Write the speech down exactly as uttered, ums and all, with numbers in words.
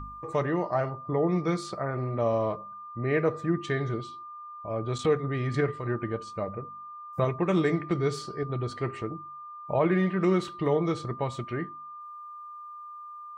for you. I've cloned this and uh, made a few changes uh, just so it will be easier for you to get started. So I'll put a link to this in the description. All you need to do is clone this repository.